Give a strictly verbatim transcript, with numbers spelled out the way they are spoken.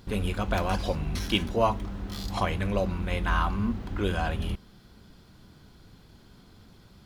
อย่างนี้ก็แปลว่าผมกินพวกหอยนางรมในน้ำเกลืออะไรอย่างนี้